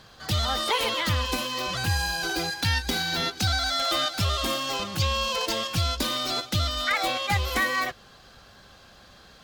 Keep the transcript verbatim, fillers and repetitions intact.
Oh, sing it now.